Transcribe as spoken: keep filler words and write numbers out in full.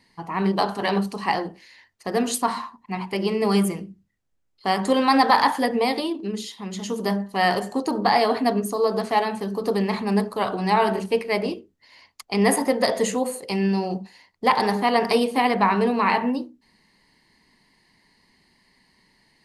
هتعامل بقى بطريقة مفتوحة قوي. فده مش صح، احنا محتاجين نوازن. فطول ما انا بقى قافله دماغي مش مش هشوف ده. ففي كتب بقى، لو احنا بنسلط ده فعلا في الكتب ان احنا نقرا ونعرض الفكره دي، الناس هتبدا تشوف انه لا، انا فعلا اي فعل بعمله مع ابني